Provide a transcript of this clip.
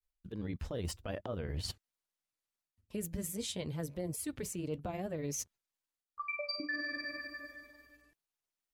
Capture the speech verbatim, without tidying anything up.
been replaced by others. His position has been superseded by others.